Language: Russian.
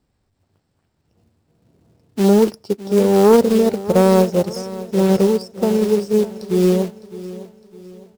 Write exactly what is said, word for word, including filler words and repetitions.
мультики warner brothers на русском языке